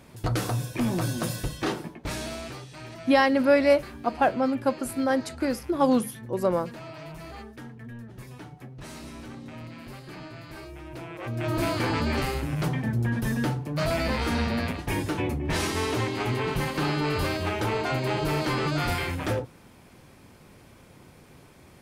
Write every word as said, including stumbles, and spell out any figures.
Yani böyle apartmanın kapısından çıkıyorsun, havuz o zaman.